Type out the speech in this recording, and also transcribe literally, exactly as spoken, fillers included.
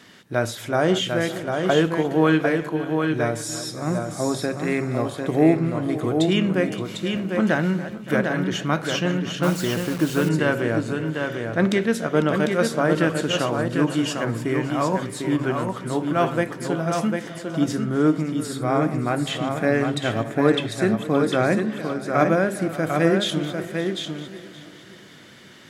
Lass Fleisch weg, Alkohol weg, Alkohol lass äh, außerdem noch Drogen und Nikotin weg und dann wird ein Geschmackssinn schon sehr viel gesünder werden. Dann geht es aber noch etwas weiter zu schauen. Yogis empfehlen auch, Zwiebeln und Knoblauch wegzulassen. Diese mögen zwar in manchen Fällen therapeutisch sinnvoll sein, aber sie verfälschen